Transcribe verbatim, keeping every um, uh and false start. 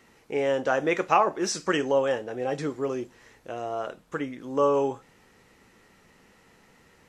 and I make a power. This is pretty low end. I mean, I do really uh, pretty low